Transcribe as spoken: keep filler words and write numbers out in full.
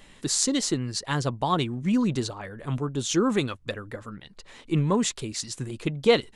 The citizens as a body really desired and were deserving of better government. In most cases, they could get it.